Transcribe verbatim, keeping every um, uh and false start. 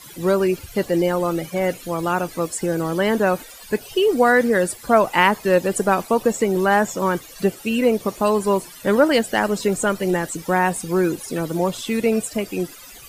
really hit the nail on the head for a lot of folks here in Orlando. The key word here is proactive. It's about focusing less on defeating proposals and really establishing something that's grassroots. You know, the more shootings taking